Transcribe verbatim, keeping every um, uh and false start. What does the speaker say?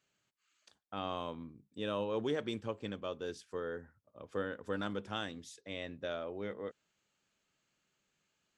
Um, you know, we have been talking about this for uh, for for a number of times, and uh, we're, we're